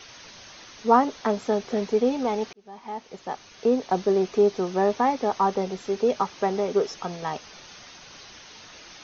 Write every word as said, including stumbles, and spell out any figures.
One uncertainty many people have is the inability to verify the authenticity of branded goods online.